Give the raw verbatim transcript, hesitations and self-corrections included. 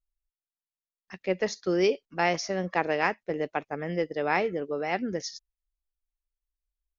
Aquest estudi va ésser encarregat pel Departament de Treball del Govern dels Estats Units.